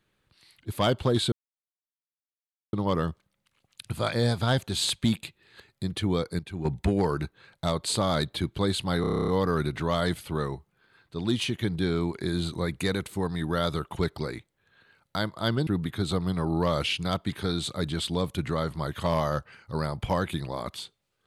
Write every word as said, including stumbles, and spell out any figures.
If I place an order, if I if I have to speak into a into a board outside to place my order at a drive-through, the least you can do is like get it for me rather quickly. I'm I'm in through because I'm in a rush, not because I just love to drive my car around parking lots.